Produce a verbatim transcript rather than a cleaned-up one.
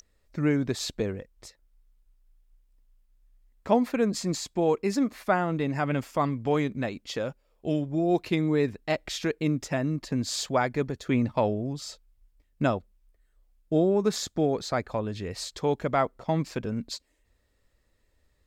through the Spirit. Confidence in sport isn't found in having a flamboyant nature or walking with extra intent and swagger between holes. No, all the sports psychologists talk about confidence